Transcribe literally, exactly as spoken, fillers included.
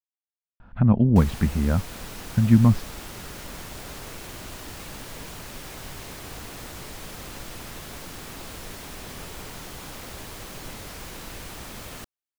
Hannah always be here, and you must...